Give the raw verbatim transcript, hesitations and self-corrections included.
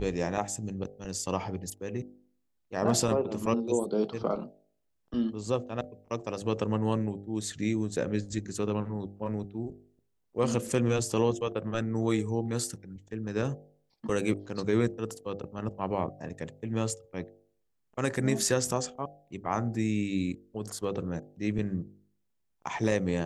بالنسبة لي، يعني أحسن من باتمان الصراحة بالنسبة لي. يعني لا، مثلا كنت سبايدر مان له اتفرجت وضعيته فعلا. امم بالظبط، أنا كنت اتفرجت على سبايدر مان واحد و اتنين و تلاتة وذا أميزنج سبايدر مان واحد و اتنين، وآخر امم فيلم يا اسطى اللي هو سبايدر مان نو واي هوم. يا اسطى كان الفيلم ده كانوا جايب كانوا جايبين التلات سبايدر مانات مع بعض، يعني كان الفيلم يا اسطى فاجر. وأنا كان نفسي يا اسطى أصحى يبقى عندي قوة سبايدر مان دي من أحلامي يعني.